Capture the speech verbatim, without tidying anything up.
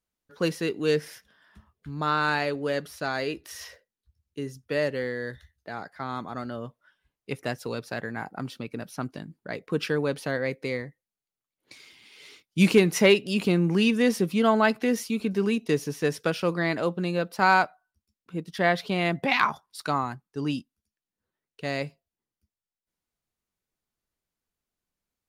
replace it with my website is better dot com. I don't know if that's a website or not. I'm just making up something, right? Put your website right there. You can take, you can leave this. If you don't like this, you can delete this. It says special grand opening up top. Hit the trash can. Bow. It's gone. Delete. Okay.